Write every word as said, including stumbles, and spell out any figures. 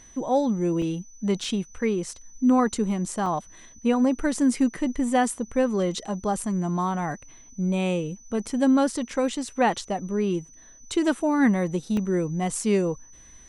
to old Rui, the chief priest, nor to himself, the only persons who could possess the privilege of blessing the monarch, nay, but to the most atrocious wretch that breathed, to the foreigner, the Hebrew, Mesu,